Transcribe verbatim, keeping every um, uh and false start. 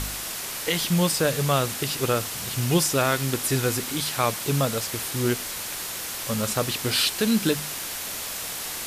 ich muss ja immer, ich oder ich muss sagen, beziehungsweise ich habe immer das Gefühl, und das habe ich bestimmt